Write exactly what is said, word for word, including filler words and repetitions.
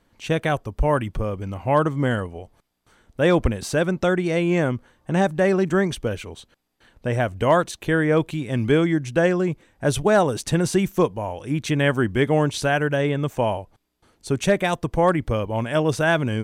check out the Party Pub in the heart of Maryville. They open at seven thirty a m and have daily drink specials. They have darts, karaoke, and billiards daily, as well as Tennessee football each and every Big Orange Saturday in the fall. So check out the Party Pub on Ellis Avenue